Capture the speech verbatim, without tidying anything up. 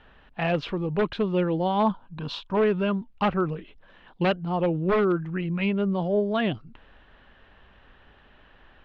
As for the books of their law, destroy them utterly. Let not a word remain in the whole land.